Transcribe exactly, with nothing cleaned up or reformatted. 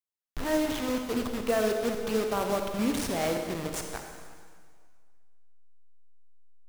I usually think we go a good deal by what you say in this